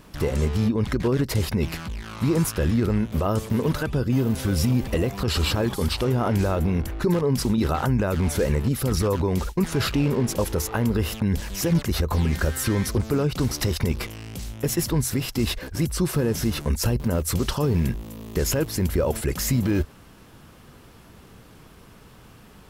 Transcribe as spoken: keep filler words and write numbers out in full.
der Energie- und Gebäudetechnik. Wir installieren, warten und reparieren für Sie elektrische Schalt- und Steueranlagen, kümmern uns um Ihre Anlagen zur Energieversorgung und verstehen uns auf das Einrichten sämtlicher Kommunikations- und Beleuchtungstechnik. Es ist uns wichtig, Sie zuverlässig und zeitnah zu betreuen. Deshalb sind wir auch flexibel